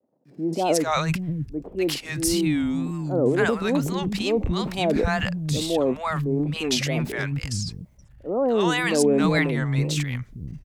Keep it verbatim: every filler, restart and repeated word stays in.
He's got, he's like, got, like the kids, the kids who, who I don't know, like with Lil Peep, Lil Peep had a more mainstream fan base. Lil Aaron was nowhere near mainstream.